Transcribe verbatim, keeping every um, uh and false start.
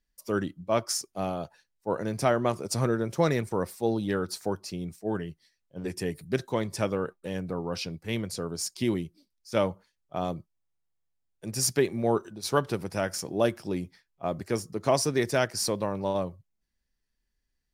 thirty bucks uh, for an entire month. It's one hundred twenty, and for a full year, it's fourteen forty. And they take Bitcoin, Tether, and their Russian payment service, Kiwi. So um, anticipate more disruptive attacks likely uh, because the cost of the attack is so darn low.